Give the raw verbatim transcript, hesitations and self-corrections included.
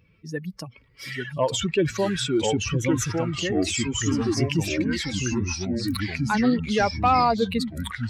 les habitants. Les habitants. Alors, sous quelle forme se, Alors, se présente cette enquête? Ce sont des questions. Ah non, il n'y a pas de questions.